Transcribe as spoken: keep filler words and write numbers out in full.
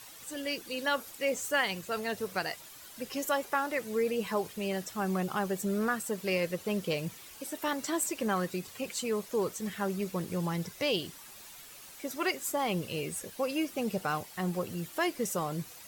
absolutely loved this saying, so I'm going to talk about it. Because I found it really helped me in a time when I was massively overthinking. It's a fantastic analogy to picture your thoughts and how you want your mind to be. Because what it's saying is, what you think about and what you focus on